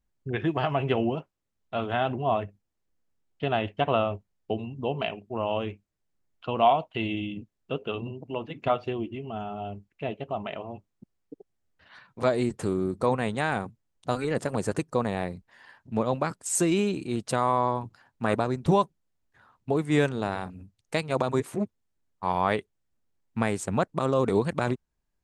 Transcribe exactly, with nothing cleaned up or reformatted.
Người thứ ba mang dù á. Ừ ha, đúng rồi. Cái này chắc là cũng đố mẹo rồi. Câu đó thì tớ tưởng logic cao siêu rồi chứ mà, cái này chắc là mẹo thôi. Vậy thử câu này nhá. Tao nghĩ là chắc mày sẽ thích câu này này. Một ông bác sĩ cho mày ba viên thuốc, mỗi viên là cách nhau ba mươi phút. Hỏi mày sẽ mất bao lâu để uống hết ba viên?